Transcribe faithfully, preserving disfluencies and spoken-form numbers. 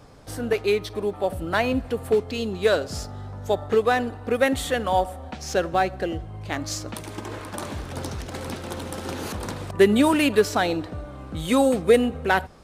in the age group of nine to fourteen years for prevent, prevention of cervical cancer. The newly designed U-Win platform